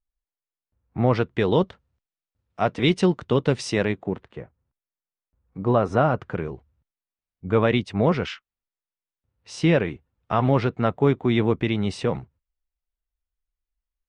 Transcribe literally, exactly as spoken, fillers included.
«Может, пилот?» — ответил кто-то в серой куртке. Глаза открыл. «Говорить можешь?» «Серый, а может, на койку его перенесем?»